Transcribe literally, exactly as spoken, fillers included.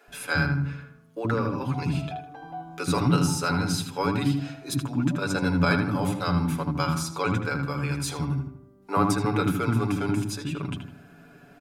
Fan oder auch nicht. Besonders sang es freudig ist gut bei seinen beiden Aufnahmen von Bachs Goldberg-Variationen neunzehnhundertfünfundfünfzig und